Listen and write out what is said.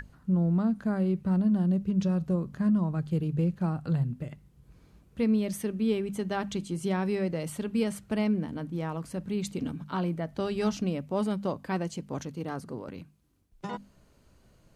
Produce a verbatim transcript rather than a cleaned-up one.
Numa kaj Panana Nepinđardo Kanova Keribeka Lenpe. Premijer Srbije Ivica Dačić izjavio je da je Srbija spremna na dijalog sa Prištinom, ali da to još nije poznato kada će početi razgovori.